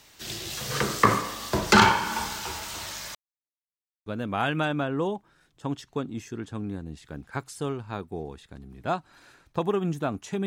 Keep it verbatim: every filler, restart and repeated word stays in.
주간의 말말말로 정치권 이슈를 정리하는 시간, 각설하고 시간입니다. 더불어민주당 최민희